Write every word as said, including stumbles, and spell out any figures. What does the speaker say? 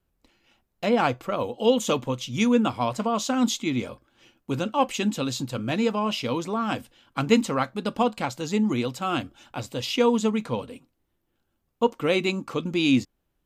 A I Pro also puts you in the heart of our sound studio, with an option to listen to many of our shows live and interact with the podcasters in real time as the shows are recording. Upgrading couldn't be easy.